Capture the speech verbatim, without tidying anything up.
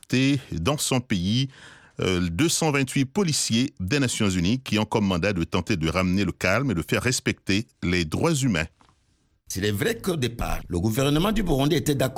affecté dans son pays euh, deux cent vingt-huit policiers des Nations Unies qui ont comme mandat de tenter de ramener le calme et de faire respecter les droits humains. Il est vrai qu'au départ, le gouvernement du Burundi était d'accord